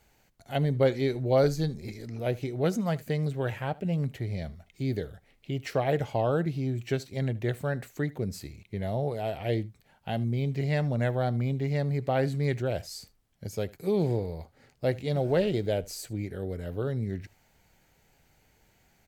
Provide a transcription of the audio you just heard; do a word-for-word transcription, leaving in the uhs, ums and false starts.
I mean, but it wasn't like it wasn't like things were happening to him either. He tried hard. He was just in a different frequency. You know, I, I I'm mean to him. Whenever I'm mean to him, he buys me a dress. It's like, ooh, like in a way that's sweet or whatever. And you're